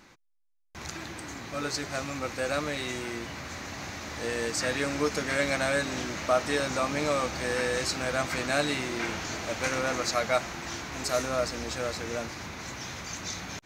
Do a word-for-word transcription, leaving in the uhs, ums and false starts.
Hola, soy Germán Berterame y eh, sería un gusto que vengan a ver el partido del domingo, que es una gran final y espero verlos acá. Un saludo a Semillero Azulgrande.